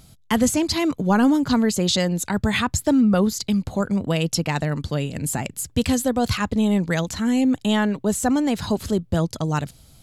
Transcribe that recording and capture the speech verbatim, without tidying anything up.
At the same time, one-on-one conversations are perhaps the most important way to gather employee insights because they're both happening in real time and with someone they've hopefully built a lot of